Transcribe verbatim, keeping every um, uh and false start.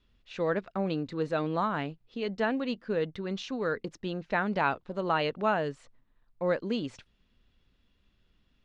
Short of owning to his own lie, he had done what he could to ensure its being found out for the lie it was, or at least